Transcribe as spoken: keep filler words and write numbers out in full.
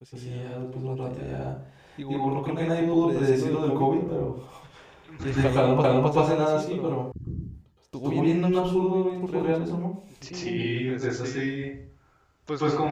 Pues sí, ya después de un rato ya... Digo, no creo que nadie pudo predecirlo del COVID, pero... Ojalá, ojalá no pase nada así, pero... Estuvo bien absurdo, bien surreal eso, ¿no? Sí, es así... Pues, pues como...